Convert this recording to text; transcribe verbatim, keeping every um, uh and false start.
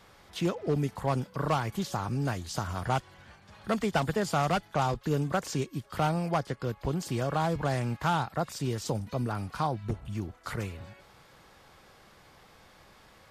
เชื้อโอมิครอนรายที่สามในสหรัฐรัฐมนตรีต่างประเทศสหรัฐกล่าวเตือนรัสเซียอีกครั้งว่าจะเกิดผลเสียร้ายแรงถ้ารัสเซียส่งกำลังเข้าบุกยูเครน